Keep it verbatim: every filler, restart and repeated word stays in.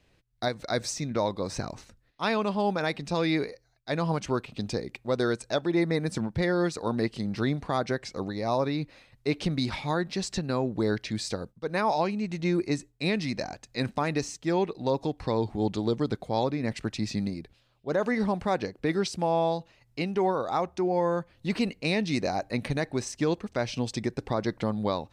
I've I've seen it all go south. I own a home, and I can tell you, I know how much work it can take. Whether it's everyday maintenance and repairs or making dream projects a reality, it can be hard just to know where to start. But now all you need to do is Angie that and find a skilled local pro who will deliver the quality and expertise you need. Whatever your home project, big or small, indoor or outdoor, you can Angie that and connect with skilled professionals to get the project done well.